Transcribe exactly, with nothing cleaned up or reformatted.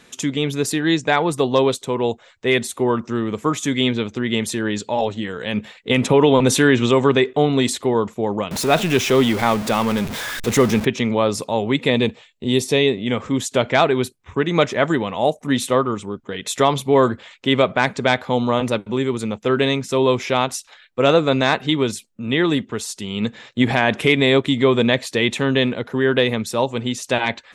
two games of the series, that was the lowest total they had scored through the first two games of a three-game series all year. And in total, when the series was over, they only scored four runs. So that should just show you how dominant the Trojan pitching was all weekend. And you say, you know, who stuck out? It was pretty much everyone. All three starters were great. Stromsborg gave up back-to-back home runs. I believe it was in the third inning, solo shots. But other than that, he was nearly pristine. You had Caden Aoki go the next day, turned in a career day himself, and he stacked